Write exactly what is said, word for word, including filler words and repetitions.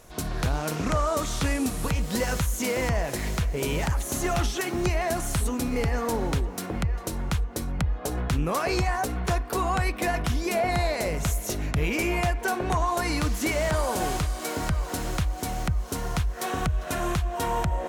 Хорошим быть для всех я все же не сумел, но я такой, как есть, и это мой удел.